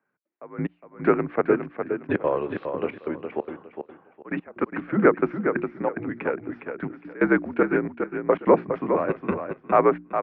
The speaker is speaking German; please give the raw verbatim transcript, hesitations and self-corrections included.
aber nicht darin verletzt. Ja, das ist das. Und ich habe das Gefühl gehabt, dass das noch umgekehrt ist. Du bist sehr, sehr gut darin, verschlossen zu sein, aber